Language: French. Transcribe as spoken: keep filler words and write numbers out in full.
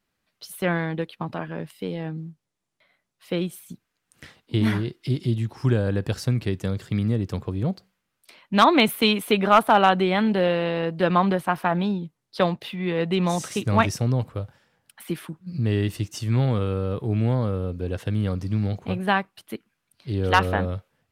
Puis c'est un documentaire euh, fait, euh, fait ici. Et, et, et du coup, la, la personne qui a été incriminée, elle était encore vivante? Non, mais c'est, c'est grâce à l'A D N de, de membres de sa famille qui ont pu euh, démontrer. C'est un ouais. descendant, quoi. C'est fou. Mais effectivement, euh, au moins, euh, bah, la famille a un dénouement, quoi. Exact. Puis, et, euh, la femme.